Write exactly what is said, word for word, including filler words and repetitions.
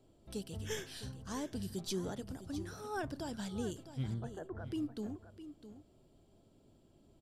Okay, okay, okay. I pergi kerja, ada penat-penat, lepas tu I balik. Hmm. Pasal buka pintu, pintu